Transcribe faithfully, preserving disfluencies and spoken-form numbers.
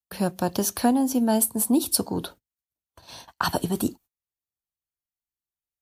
Körper. Das können sie meistens nicht so gut. Aber über die